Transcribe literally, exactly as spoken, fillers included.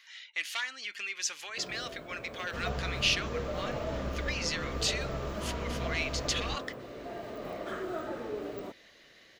And finally, you can leave us a voicemail if you want to be part of an upcoming show at one three zero two, four four eight, talk.